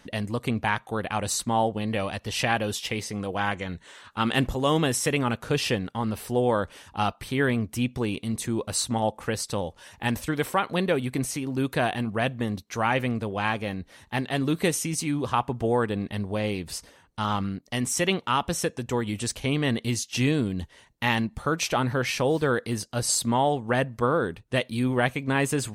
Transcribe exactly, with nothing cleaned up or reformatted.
and looking backward out a small window at the shadows chasing the wagon. Um, and Paloma is sitting on a cushion on the floor, uh, peering deeply into a small crystal. And through the front window, you can see Luca and Redmond driving the wagon. And, and Luca sees you hop aboard and, and waves. Um, and sitting opposite the door you just came in is June. And perched on her shoulder is a small red bird that you recognize as